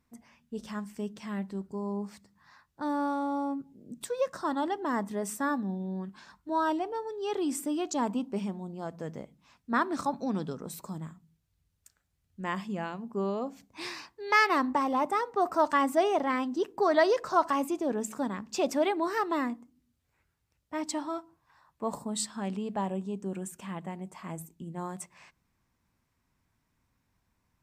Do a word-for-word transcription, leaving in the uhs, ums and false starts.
یکم فکر کرد و گفت توی کانال مدرسمون معلممون یه ریسه جدید بهمون یاد داده. من میخوام اونو درست کنم. محیا گفت منم بلدم با کاغذهای رنگی گلای کاغذی درست کنم. چطوره محمد؟ بچه ها با خوشحالی برای درست کردن تزیینات